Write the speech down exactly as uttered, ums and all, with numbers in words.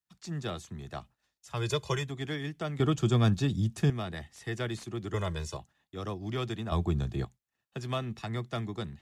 확진자 수입니다. 사회적 거리두기를 일 단계로 조정한 지 이틀 만에 세 자릿수로 늘어나면서 여러 우려들이 나오고 있는데요. 하지만 방역당국은